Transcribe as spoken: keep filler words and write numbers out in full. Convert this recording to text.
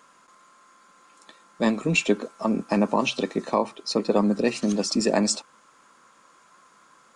Wer ein Grundstück an einer Bahnstrecke kauft, sollte damit rechnen, dass diese eines